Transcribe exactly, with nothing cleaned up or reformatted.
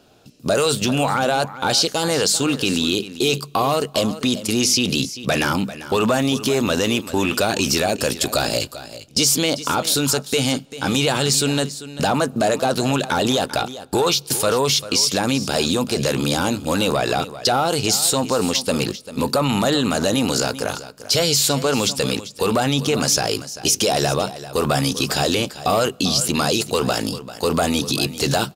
बरोज़ जुमुआरात आशिकाने रसूल के लिए एक और M P three C D बनाम कुर्बानी के मदनी फूल का इजरा कर चुका है, जिसमें आप सुन सकते हैं अमीर अहले सुन्नत दामत बरकातुहुमुल आलिया का गोश्त फरोश इस्लामी भाइयों के दरमियान होने वाला चार हिस्सों पर मुश्तमिल मुकम्मल मदनी मुज़ाकरा, छह हिस्सों पर मुश्तमिल कुर्बानी के मसाइल, इसके अलावा कुर्बानी की खालें और इज्तिमाई कुर्बानी, कुर्बानी की इब्तिदा